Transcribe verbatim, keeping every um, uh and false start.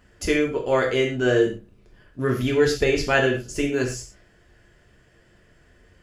tube or in the reviewer space might have seen this